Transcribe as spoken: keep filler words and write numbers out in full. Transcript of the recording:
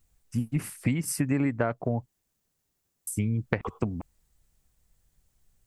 difícil de lidar com, sim, perturbado.